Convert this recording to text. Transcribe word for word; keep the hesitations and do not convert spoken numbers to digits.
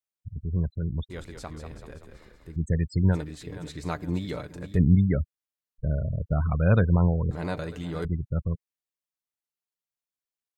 Det hænger sådan måske også lidt sammen med, at, at det kan tage lidt senere, når vi skal, vi skal snakke nier, at, at den nier, der, der har været der i mange år, han er der ikke lige i øjeblikket derfor.